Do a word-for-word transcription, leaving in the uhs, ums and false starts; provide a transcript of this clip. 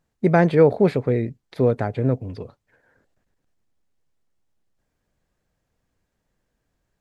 一般只有护士会做打针的工作。